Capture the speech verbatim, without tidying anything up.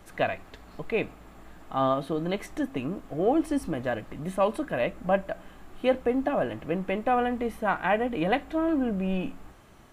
It's correct. Okay. Uh, so the next thing, holes is majority. This is also correct, but here pentavalent. When pentavalent is uh, added, electron will be